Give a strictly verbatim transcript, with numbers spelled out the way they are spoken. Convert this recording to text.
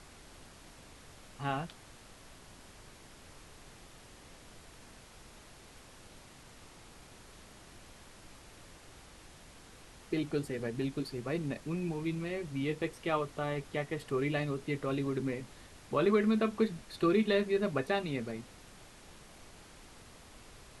हाँ। बिल्कुल सही भाई, बिल्कुल सही भाई। न- उन मूवी में वीएफएक्स क्या होता है, क्या क्या स्टोरी लाइन होती है टॉलीवुड में, बॉलीवुड में तो अब कुछ स्टोरी लाइन जैसा बचा नहीं है भाई।